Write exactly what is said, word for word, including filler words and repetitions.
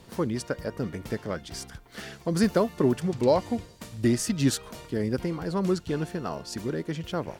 O fonista é também tecladista. Vamos então para o último bloco desse disco, que ainda tem mais uma musiquinha no final. Segura aí que a gente já volta.